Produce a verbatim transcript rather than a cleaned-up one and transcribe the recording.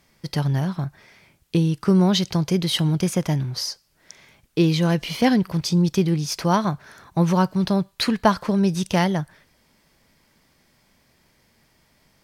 de Turner et comment j'ai tenté de surmonter cette annonce. Et j'aurais pu faire une continuité de l'histoire en vous racontant tout le parcours médical,